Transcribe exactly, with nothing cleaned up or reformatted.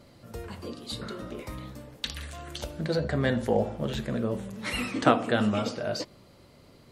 I think you should do a beard. It doesn't come in full. We're just gonna go Top Gun mustache.